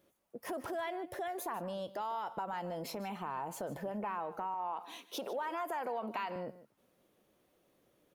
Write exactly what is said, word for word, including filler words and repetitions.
คือเพื่อนเพื่อนสามีก็ประมาณนึงใช่ไหมคะส่วนเพื่อนเราก็คิดว่าน่าจะรวมกัน